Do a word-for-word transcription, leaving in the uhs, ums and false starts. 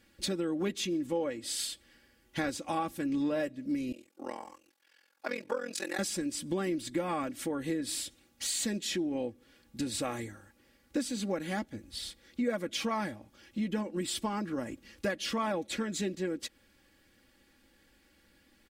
to their witching voice has often led me wrong. I mean, Burns, in essence, blames God for his sensual desire. This is what happens. You have a trial. You don't respond right. That trial turns into a... T-